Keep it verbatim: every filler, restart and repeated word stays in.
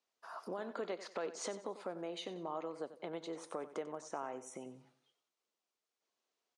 One could exploit simple formation models of images for demosizing.